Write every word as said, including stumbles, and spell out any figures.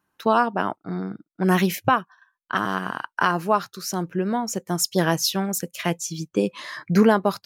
ben, on n'arrive pas à, à avoir tout simplement cette inspiration, cette créativité, d'où l'importance